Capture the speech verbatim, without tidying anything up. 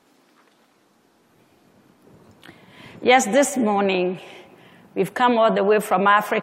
Yes, this morning, we've come all the way from Africa